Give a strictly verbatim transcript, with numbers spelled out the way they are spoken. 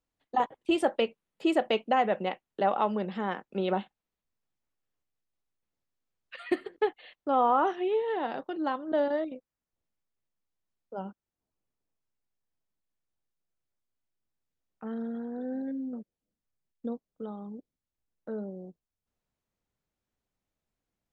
และที่สเปคที่สเปคได้แบบเนี้ยแล้วเอาหมื่นห้ามีปะหรอเฮียโคนล้ำเลยเหรออ่านกร้องเออ